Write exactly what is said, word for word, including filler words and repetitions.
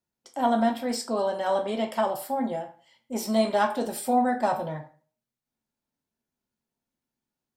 Elementary School in Alameda, California, is named after the former governor.